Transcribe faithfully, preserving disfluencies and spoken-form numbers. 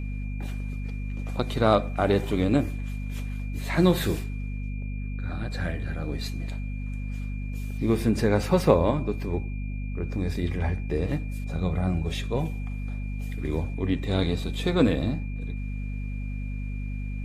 파키락 아래쪽에는 산호수가 잘 자라고 있습니다. 이곳은 제가 서서 노트북을 통해서 일을 할 때 작업을 하는 곳이고, 그리고 우리 대학에서 최근에